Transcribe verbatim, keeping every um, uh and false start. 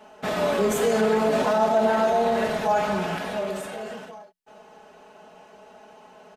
We still have another one.